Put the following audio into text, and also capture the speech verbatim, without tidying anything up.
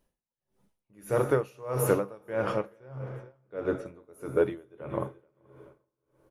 Gizarte osoa zelatapean jartzea galdetzen du kazetari beteranoak.